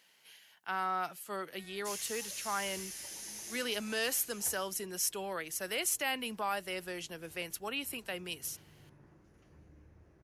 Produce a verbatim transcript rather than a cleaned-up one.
uh, for a year or two to try and really immerse themselves in the story. So they're standing by their version of events. What do you think they missed?